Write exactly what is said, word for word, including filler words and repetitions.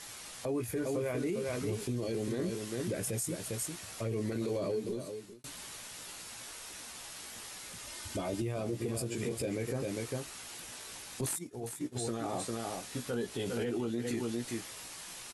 اول فيلم اتفرج عليه هو فيلم ايرون مان، ده اساسي اساسي ايرون مان اللي هو اول جزء. بعديها ممكن مثلا تشوف كابتن امريكا. امريكا بصي هو في بص انا في طريقتين. الطريقه الاولى اللي انت